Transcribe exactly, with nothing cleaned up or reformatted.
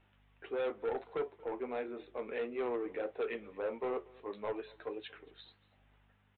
Clare Boat Club organizes an annual regatta in November for Novice College crews.